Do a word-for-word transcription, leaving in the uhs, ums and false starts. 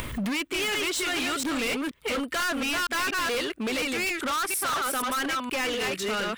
द्वितीय विश्व युद्ध में उनका वीरता के लेल मिलिट्री क्रॉस सँ सम्मानित कयल गेल छल।